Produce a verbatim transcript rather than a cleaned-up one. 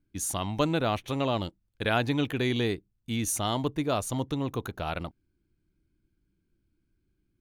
ഈ സമ്പന്നരാഷ്ട്രങ്ങളാണ് രാജ്യങ്ങൾക്കിടയിലെ ഈ സാമ്പത്തിക അസമത്വങ്ങൾക്കൊക്കെ കാരണം.